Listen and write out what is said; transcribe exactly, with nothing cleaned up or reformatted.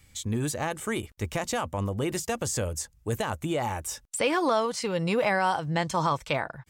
Snooze ad-free to catch up on the latest episodes without the ads. Say hello to a new era of mental health care.